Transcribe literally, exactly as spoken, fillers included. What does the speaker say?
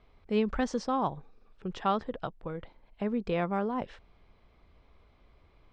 They impress us all, from childhood upward, every day of our life.